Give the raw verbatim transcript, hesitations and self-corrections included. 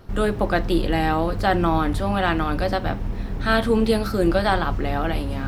โดยปกติแล้วจะนอนช่วงเวลานอนก็จะแบบห้าทุ่มเที่ยงคืนก็จะหลับแล้วอะไรเงี้ย